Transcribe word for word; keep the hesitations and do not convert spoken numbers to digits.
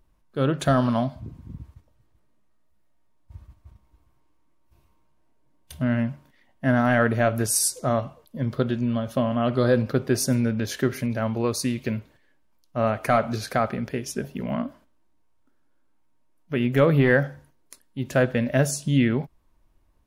Go to terminal. All right, and I already have this uh, inputted in my phone. I'll go ahead and put this in the description down below so you can uh, cop just copy and paste it if you want. But you go here, you type in S U,